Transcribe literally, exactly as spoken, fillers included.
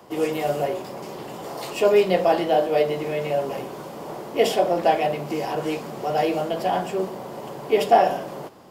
दिदीबहिनीहरूलाई सबै नेपाली दाजुभाइ दिदीबहिनीहरूलाई यस सफलताका निम्ति हार्दिक बधाई भन्न चाहन्छु। यस्ता